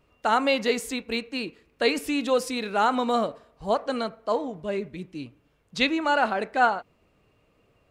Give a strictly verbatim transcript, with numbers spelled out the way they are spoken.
तामे जैसी प्रीति तैसी जो श्री राम मह होत न तौ भय भीति। जेवी मारा हाडका